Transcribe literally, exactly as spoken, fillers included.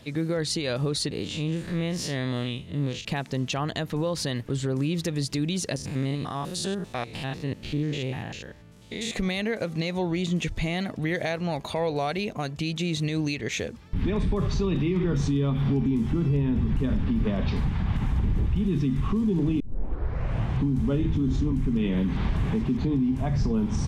Diego Garcia hosted a change of command ceremony in which Captain John F. Wilson was relieved of his duties as commanding officer by Captain Peter J. Asher. Commander of Naval Region Japan, Rear Admiral Carl Lottie, on D G's new leadership. Naval Support Facility Diego Garcia will be in good hands with Captain Pete Hatcher. Pete is a proven leader who is ready to assume command and continue the excellence